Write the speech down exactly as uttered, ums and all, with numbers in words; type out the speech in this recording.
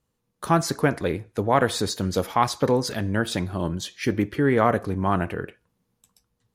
Consequently, the water systems of hospitals and nursing homes should be periodically monitored.